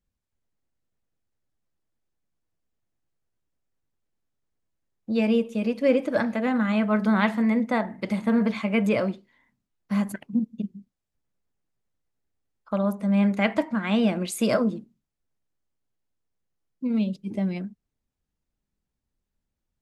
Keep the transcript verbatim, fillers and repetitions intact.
يا ريت يا ريت ويا ريت تبقى متابع معايا برضو، انا عارفه ان انت بتهتم بالحاجات دي قوي، فهتساعدني فيها. خلاص تمام، تعبتك معايا، ميرسي قوي. ماشي تمام.